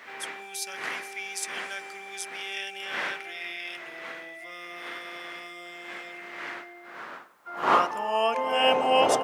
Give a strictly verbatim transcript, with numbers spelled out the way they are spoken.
Su sacrificio en la cruz viene a renovar. Adoremos